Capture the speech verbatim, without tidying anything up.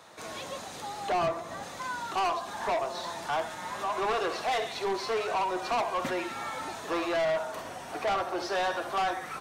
Down past Promise, and longer with us. Hence, you'll see on the top of the the, uh, the calipers there the flag